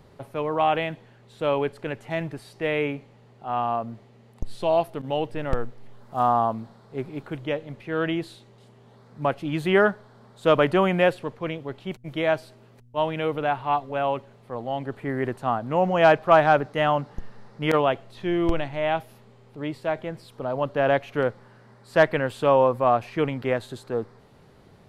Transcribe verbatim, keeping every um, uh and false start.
filler rod in, so it's going to tend to stay um, soft or molten, or um, it, it could get impurities much easier. So by doing this, we're putting we're keeping gas flowing over that hot weld for a longer period of time. Normally I'd probably have it down near like two and a half, three seconds, but I want that extra second or so of uh, shielding gas just to